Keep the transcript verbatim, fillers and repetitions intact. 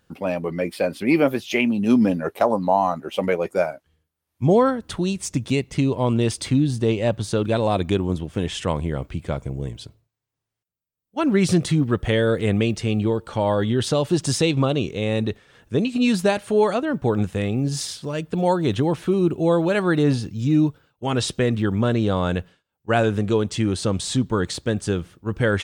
plan would make sense, even if it's Jamie Newman or Kellen Mond or somebody like that. More tweets to get to on this Tuesday episode. Got a lot of good ones. We'll finish strong here on Peacock and Williamson. One reason to repair and maintain your car yourself is to save money, and then you can use that for other important things like the mortgage or food or whatever it is you want to spend your money on, rather than going to some super expensive repair